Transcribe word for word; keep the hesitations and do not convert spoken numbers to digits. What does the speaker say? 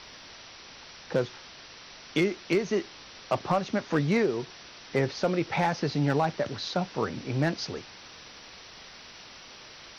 Because is it a punishment for you if somebody passes in your life that was suffering immensely?